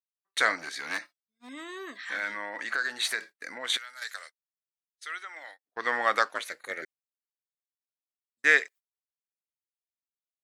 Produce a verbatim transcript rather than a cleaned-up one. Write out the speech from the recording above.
ちゃうんですよね。うん、あのいい加減にしてって、もう知らないから。それでも子供が抱っこしてくる。で